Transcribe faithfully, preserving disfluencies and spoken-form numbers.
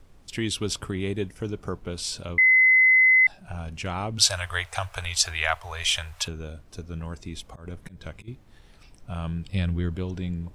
Industries was created for the purpose of uh, jobs and a great company to the Appalachian, to the to the northeast part of Kentucky, um, and we're building